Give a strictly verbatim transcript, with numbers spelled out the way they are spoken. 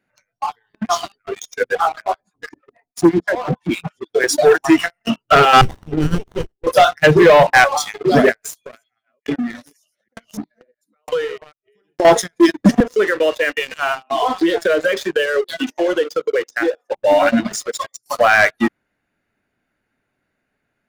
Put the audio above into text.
play sports even. Uh, and we all have to, yes. Probably ball champion, flicker ball champion. Uh, we, so I was actually there before they took away tackle football, and then we switched to flag.